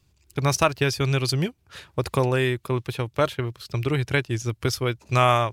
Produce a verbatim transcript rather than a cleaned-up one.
На старті я цього не розумів. От коли, коли почав перший випуск, там другий, третій записувати на